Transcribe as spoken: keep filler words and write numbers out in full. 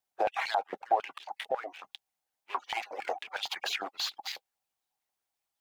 that had reported employment in female domestic services.